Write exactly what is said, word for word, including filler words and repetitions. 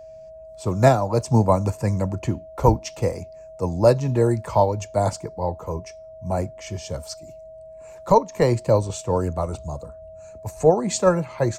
So now let's move on to thing number two, Coach K, the legendary college basketball coach, Mike Krzyzewski. Coach K tells a story about his mother. Before he started high